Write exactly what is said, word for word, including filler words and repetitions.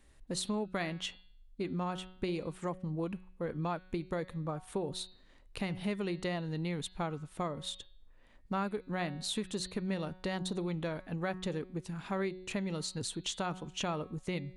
A small branch, it might be of rotten wood, or it might be broken by force, came heavily down in the nearest part of the forest. Margaret ran, swift as Camilla, down to the window and rapped at it with a hurried tremulousness which startled Charlotte within.